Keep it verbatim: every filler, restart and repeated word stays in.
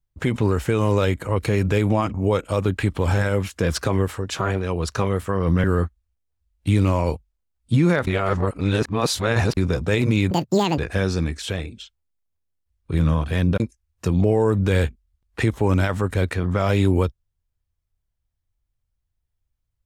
people are feeling like, okay, they want what other people have that's coming from China, what's coming from America. You know, you have the offer, and it must value that they need it as an exchange. You know, and the more that people in Africa can value what